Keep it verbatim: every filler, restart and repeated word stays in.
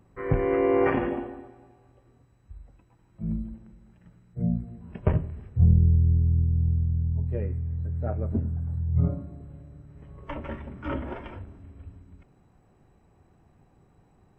Okay, let's start looking.